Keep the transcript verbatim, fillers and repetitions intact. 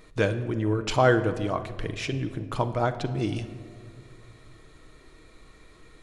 Then, when you are tired of the occupation, you can come back to me.